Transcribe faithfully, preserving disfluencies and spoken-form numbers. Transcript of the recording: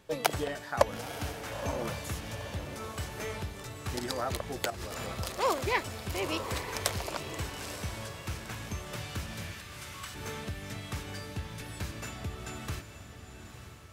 Get Howard. Oh, maybe he'll have a full down level. Oh, yeah, maybe.